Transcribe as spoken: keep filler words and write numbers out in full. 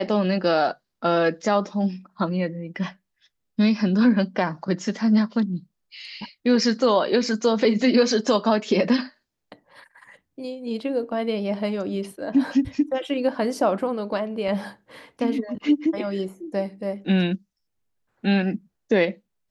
动那个呃交通行业的一个，因为很多人赶回去参加婚礼，又是坐又是坐飞机又是坐高铁的。你你这个观点也很有意思，虽然是一个很小众的观点，但是很有意思。对对。嗯嗯，对。